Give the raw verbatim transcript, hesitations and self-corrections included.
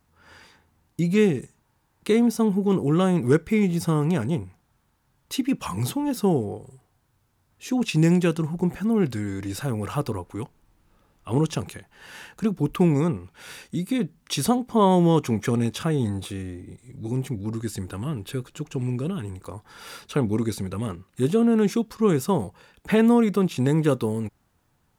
이게 게임상 혹은 온라인 웹페이지상이 아닌 티비 방송에서 쇼 진행자들 혹은 패널들이 사용을 하더라고요. 아무렇지 않게. 그리고 보통은 이게 지상파와 종편의 차이인지 뭔지 모르겠습니다만, 제가 그쪽 전문가는 아니니까 잘 모르겠습니다만, 예전에는 쇼프로에서 패널이던 진행자던